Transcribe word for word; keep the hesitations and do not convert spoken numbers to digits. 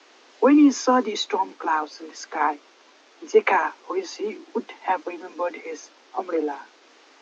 When he saw the storm clouds in the sky, Zekka wished he would have remembered his umbrella.